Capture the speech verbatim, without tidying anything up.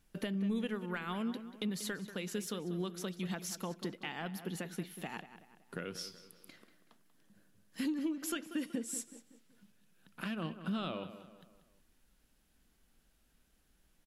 but then move it around in a certain places so it looks like you have sculpted abs, but it's actually fat. Gross. And it looks like this. I don't know.